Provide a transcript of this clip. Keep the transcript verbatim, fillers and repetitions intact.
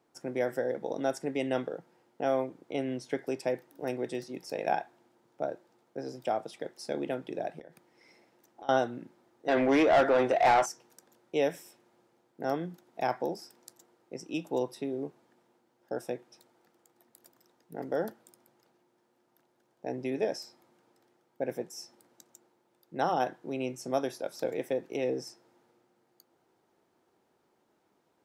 It's going to be our variable, and that's going to be a number. Now, in strictly typed languages, you'd say that, but this is JavaScript, so we don't do that here. Um, and we are going to ask if num apples is equal to perfect number, then do this. But if it's not, we need some other stuff. So if it is